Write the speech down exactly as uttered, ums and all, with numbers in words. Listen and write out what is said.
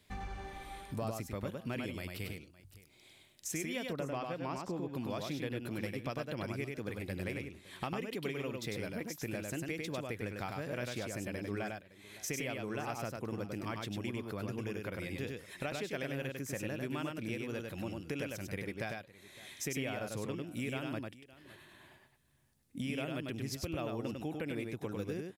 வாசிப்பவர் Mariam Michael. Syria தொடர்பாக மாஸ்கோவுக்கும் வாஷிங்டனுக்கும் இடையே பதட்டம் அதிகரித்து வருகின்ற நிலையில் அமெரிக்க வெளியுறவு செயலர் ரெக்ஸ் டில்லர்சன் பேச்சுவார்த்தைகளுக்காக ரஷ்யா சென்றடைந்துள்ளார். சிரியாவில் உள்ள ஆசாத் குடும்பத்தின் ஆட்சி முடிவுக்கு வந்து கொண்டிருக்கிறது என்று ரஷ்ய தலைநகருக்கு செல்ல விமானத்தில் ஏறுவதற்கு முன் டில்லர்சன் தெரிவித்தார். சிரியா அரசோடும் ஈரான் ஈரான் மற்றும் ஹிஸ்புல்லாவோடும் கூட்டணி வைத்துக் கொள்வது